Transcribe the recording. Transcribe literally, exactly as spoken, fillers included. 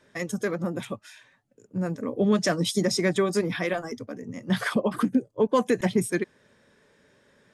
え、例えばなんだろう、なんだろう、おもちゃの引き出しが上手に入らないとかでね、なんか怒怒ってたりする。